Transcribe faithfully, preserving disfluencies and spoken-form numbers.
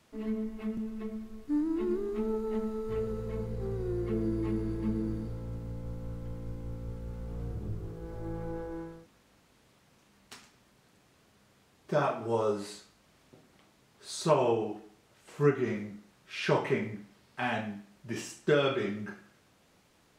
That was so frigging shocking and disturbing.